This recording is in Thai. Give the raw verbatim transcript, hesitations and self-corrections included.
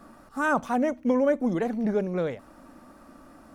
ห้าพันนี่มึงรู้ไหมกูอยู่ได้ทั้งเดือนนึงเลย